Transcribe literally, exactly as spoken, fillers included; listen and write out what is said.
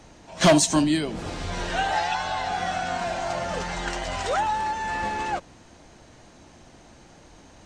comes from you.